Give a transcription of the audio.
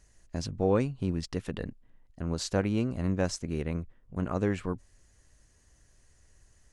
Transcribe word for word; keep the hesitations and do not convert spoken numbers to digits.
As a boy, he was diffident and was studying and investigating when others were